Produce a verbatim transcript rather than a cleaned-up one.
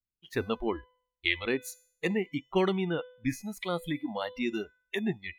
ചെന്നപ്പോൾ എമിറേറ്റ്സ് എന്നെ ഇക്കോണമിന്ന് ബിസിനസ് ക്ലാസ്സിലേക്ക് മാറ്റിയത് എന്നെ ഞെട്ടി.